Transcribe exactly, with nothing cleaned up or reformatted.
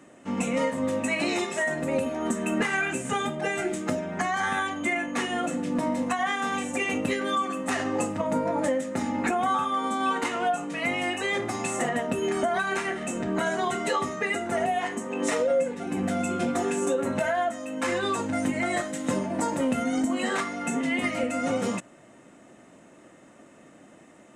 Believe in me, there is something I can do. I can get on the telephone and call you up, baby. And honey, I know you'll be there to me. The love you give to me will be.